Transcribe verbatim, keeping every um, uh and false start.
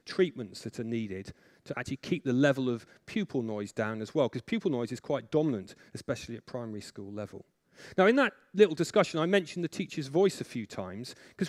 treatments that are needed to actually keep the level of pupil noise down as well, because pupil noise is quite dominant, especially at primary school level. Now, in that little discussion, I mentioned the teacher's voice a few times, because